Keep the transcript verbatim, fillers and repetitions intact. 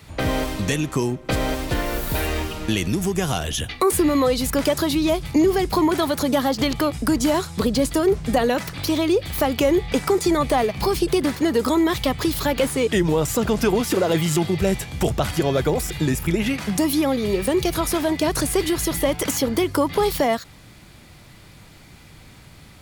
Delco, les nouveaux garages. En ce moment et jusqu'au quatre juillet, nouvelle promo dans votre garage Delco. Goodyear, Bridgestone, Dunlop, Pirelli, Falcon et Continental. Profitez de pneus de grande marque à prix fracassé. Et moins cinquante euros sur la révision complète. Pour partir en vacances, l'esprit léger. Devis en ligne vingt-quatre heures sur vingt-quatre, sept jours sur sept sur delco point f r.